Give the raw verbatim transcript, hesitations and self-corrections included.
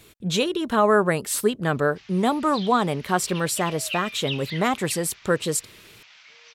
J D Power ranks Sleep Number number one in customer satisfaction with mattresses purchased